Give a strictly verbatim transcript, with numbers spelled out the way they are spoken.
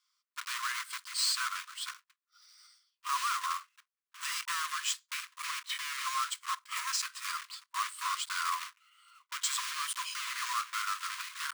but they rated fifty-seven percent. However, they averaged eight point two yards per pass attempt on first down, which is almost a whole yard better than they